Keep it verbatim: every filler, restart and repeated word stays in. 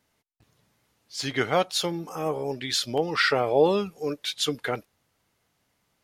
Sie gehört zum Arrondissement Charolles und zum Kanton